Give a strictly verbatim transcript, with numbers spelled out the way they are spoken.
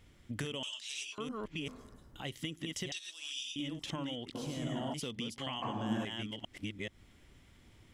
good on paper. I think that typically internal can also be problematic.